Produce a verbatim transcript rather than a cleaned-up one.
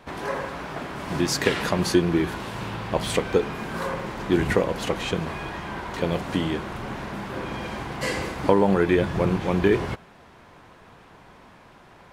This cat comes in with obstructed urethral obstruction, cannot pee. How long already? One, one day?